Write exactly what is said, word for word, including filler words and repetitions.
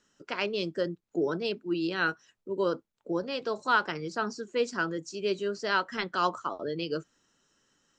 概念跟国内不一样。如果国内的话，感觉上是非常的激烈，就是要看高考的那个